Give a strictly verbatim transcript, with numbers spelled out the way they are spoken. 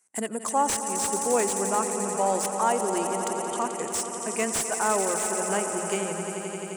And at McCloskey's, the boys were knocking the balls idly into the pockets against the hour for the nightly game.